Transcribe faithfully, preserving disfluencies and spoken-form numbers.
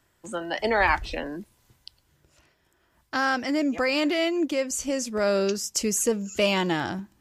and the interactions. Um, and then yep. Brandon gives his rose to Savannah.